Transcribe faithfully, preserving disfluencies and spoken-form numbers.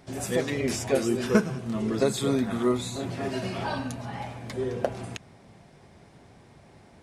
It's fucking disgusting. That's really gross.